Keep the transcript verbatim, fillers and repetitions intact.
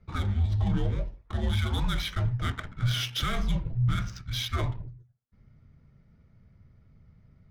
temu z górą koło Zielonych Świątek szczezł bez śladu.